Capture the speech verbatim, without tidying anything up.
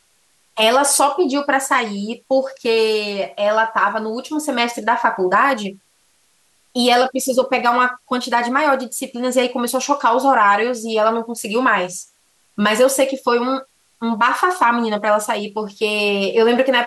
Ela só pediu para sair porque ela estava no último semestre da faculdade e ela precisou pegar uma quantidade maior de disciplinas e aí começou a chocar os horários e ela não conseguiu mais. Mas eu sei que foi um, um bafafá, menina, para ela sair, porque eu lembro que na